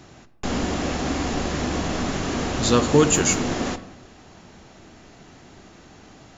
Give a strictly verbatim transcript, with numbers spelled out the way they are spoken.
захочешь